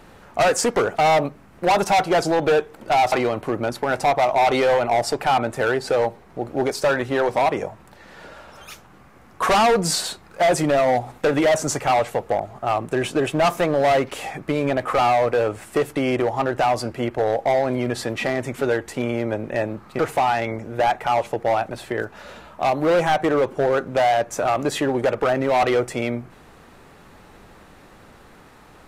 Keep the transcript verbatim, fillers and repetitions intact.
All right, super. Um, wanted to talk to you guys a little bit uh, audio improvements. We're going to talk about audio and also commentary, so we'll, we'll get started here with audio. Crowds, as you know, they're the essence of college football. Um, there's, there's nothing like being in a crowd of fifty to one hundred thousand people all in unison chanting for their team and, and unifying that college football atmosphere. I'm really happy to report that um, this year we've got a brand new audio team.